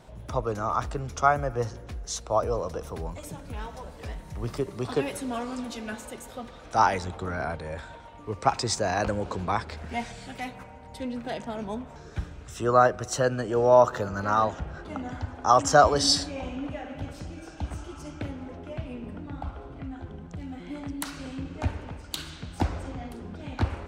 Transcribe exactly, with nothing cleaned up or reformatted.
Probably not. I can try and maybe support you a little bit for one. It's okay, I won't do it. We could, we I'll could... do it tomorrow in the gymnastics club. That is a great idea. We'll practice there, then we'll come back. Yeah, okay. two hundred and thirty pounds a month. If you like, pretend that you're walking, and then I'll... I'll tell this...